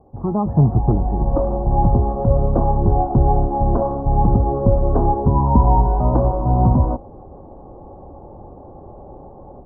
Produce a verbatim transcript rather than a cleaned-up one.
Production facilities.